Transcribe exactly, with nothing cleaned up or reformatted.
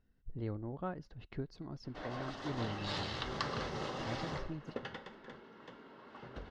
Leonora ist durch Kürzung aus dem Vornamen Eleonora. Weiteres nennt sich